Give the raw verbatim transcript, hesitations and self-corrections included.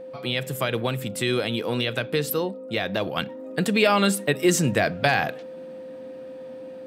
and you have to fight a one v two and you only have that pistol, yeah, that one. And to be honest, it isn't that bad.